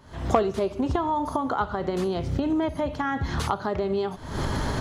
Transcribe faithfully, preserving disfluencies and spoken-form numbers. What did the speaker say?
پلی‌تکنیک هنگ کنگ، آکادمی فیلم پکن، آکادمی